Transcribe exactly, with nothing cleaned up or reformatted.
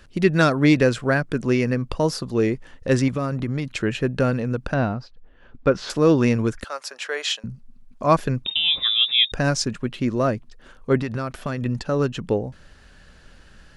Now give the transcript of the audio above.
He did not read as rapidly and impulsively as Ivan Dmitrich had done in the past, but slowly and with concentration, often pausing on a passage which he liked or did not find intelligible.